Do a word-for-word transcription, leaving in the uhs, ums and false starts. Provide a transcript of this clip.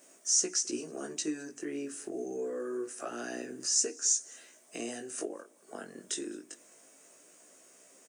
sixty. one, two, three, four, five, six, and four. one, two, three.